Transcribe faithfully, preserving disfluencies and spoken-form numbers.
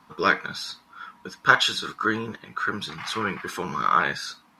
blackness, with patches of green and crimson swimming before my eyes.